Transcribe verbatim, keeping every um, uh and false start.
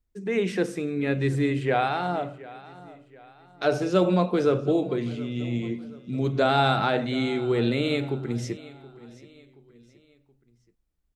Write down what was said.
deixa assim a desejar. Às vezes alguma coisa boba de mudar ali o elenco principal.